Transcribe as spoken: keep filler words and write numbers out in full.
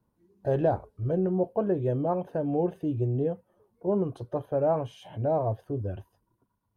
Ala ma nemmuqqel agama tamurt igenni ur nettaṭṭaf ara cceḥna ɣef tudert.